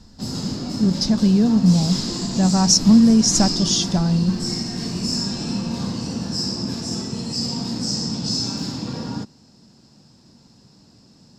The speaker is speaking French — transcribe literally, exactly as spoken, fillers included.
Ultérieurement, la race Onley Sattelstein